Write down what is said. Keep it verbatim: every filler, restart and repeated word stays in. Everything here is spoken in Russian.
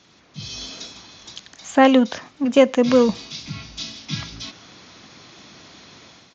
салют где ты был